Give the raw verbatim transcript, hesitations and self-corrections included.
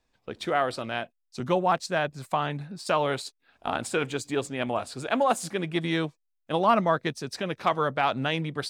like two hours on that. So go watch that to find sellers uh, instead of just deals in the M L S. Because M L S is going to give you, in a lot of markets, it's going to cover about ninety percent